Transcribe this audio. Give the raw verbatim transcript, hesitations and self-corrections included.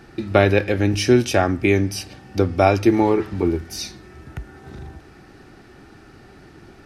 Beat by the eventual champions, the Baltimore Bullets.